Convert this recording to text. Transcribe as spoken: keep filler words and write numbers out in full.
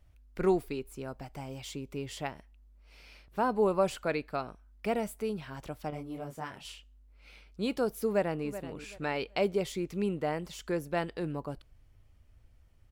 Profécia beteljesítése. Fából vaskarika, keresztény hátrafele nyilazás. Nyitott szuverenizmus, mely egyesít mindent, s közben önmagat